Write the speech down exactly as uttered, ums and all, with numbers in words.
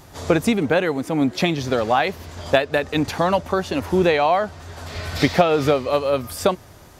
But it's even better when someone changes their life, that, that internal person of who they are, because of, of, of some